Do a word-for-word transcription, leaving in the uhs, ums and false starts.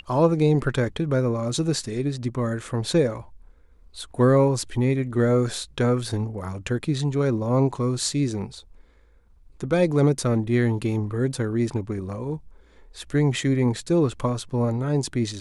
All the game protected by the laws of the state is debarred from sale. Squirrels, pinnated grouse, doves, and wild turkeys enjoy long closed seasons. The bag limits on deer and game birds are reasonably low. Spring shooting still is possible on nine species